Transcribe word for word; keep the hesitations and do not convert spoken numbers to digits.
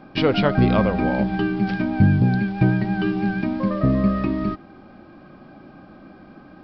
Should check the other wall.